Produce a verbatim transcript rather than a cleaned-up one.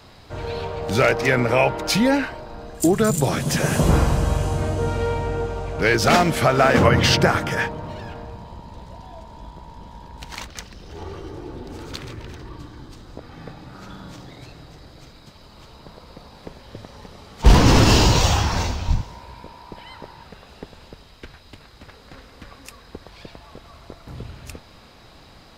Seid ihr ein Raubtier oder Beute? Rezan verleiht euch Stärke.